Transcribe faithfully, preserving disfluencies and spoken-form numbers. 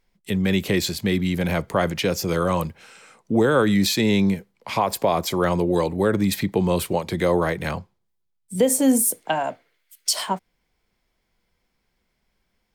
in many cases maybe even have private jets of their own. Where are you seeing hotspots around the world? Where do these people most want to go right now? This is a tough